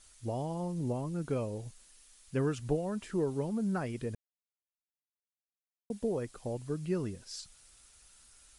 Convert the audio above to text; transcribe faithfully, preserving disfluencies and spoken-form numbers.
Long, long ago, there was born to a Roman knight and a boy called Virgilius.